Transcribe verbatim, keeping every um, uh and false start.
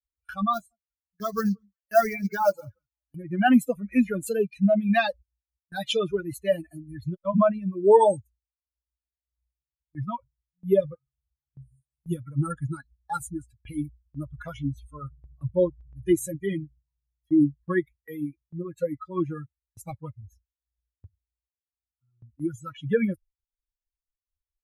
Hamas governed area in Gaza, and they're demanding stuff from Israel. Instead of condemning that, that shows where they stand. And there's no money in the world. There's no, yeah, but yeah, but America's not asking us to pay repercussions for a boat that they sent in to break a military closure to stop weapons. The U S is actually giving us